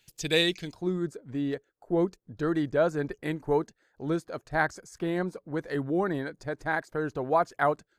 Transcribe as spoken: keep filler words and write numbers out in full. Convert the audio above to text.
Today concludes the, quote, dirty dozen, end quote, list of tax scams with a warning to taxpayers to watch out